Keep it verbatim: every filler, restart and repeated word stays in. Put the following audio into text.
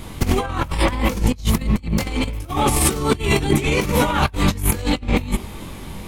Avec des cheveux, des belles et ton sourire, dis-moi.